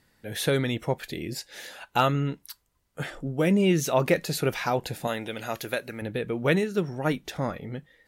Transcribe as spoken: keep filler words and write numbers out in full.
you know, so many properties. Um, when is, I'll get to sort of how to find them and how to vet them in a bit, but when is the right time